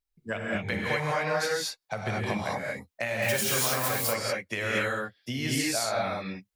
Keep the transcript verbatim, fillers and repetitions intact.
Yeah. Bitcoin miners have been pumping. And just to remind folks, like, like they're, these, um,